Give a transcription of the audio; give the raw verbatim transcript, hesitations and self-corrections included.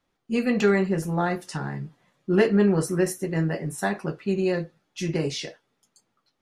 Even during his lifetime, Littmann was listed in the Encyclopaedia Judaica.